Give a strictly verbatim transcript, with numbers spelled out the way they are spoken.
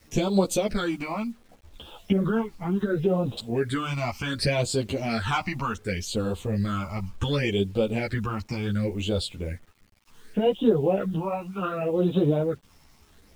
Tim, what's up? How are you doing? Doing great. How you guys doing? We're doing uh, fantastic. Uh, happy birthday, sir, from uh, uh, belated, but happy birthday. I know it was yesterday. Thank you. What, what, uh, what do you think? I would